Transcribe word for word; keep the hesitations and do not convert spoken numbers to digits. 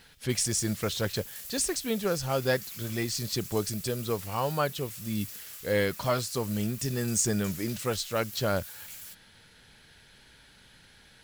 fix this infrastructure. Just explain to us how that relationship works in terms of how much of the uh, costs of maintenance and of infrastructure